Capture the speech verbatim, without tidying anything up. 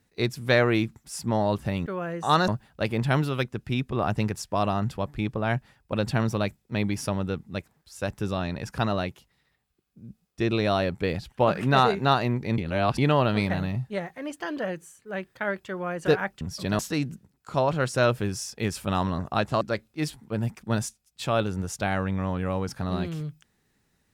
It's very small thing. Honest, like in terms of like the people, I think it's spot on to what people are. But in terms of like maybe some of the like set design, it's kind of like diddly eye a bit, but okay. not not in in you know what I mean. Okay. Anyway. Yeah. Any standouts like character wise or actors? You know, the Caught herself is is phenomenal. I thought like is when like, when a child is in the starring role, you're always kind of like. Mm.